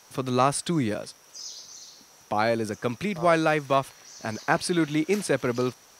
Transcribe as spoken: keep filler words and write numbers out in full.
for the last two years. Payal is a complete wildlife buff and absolutely inseparable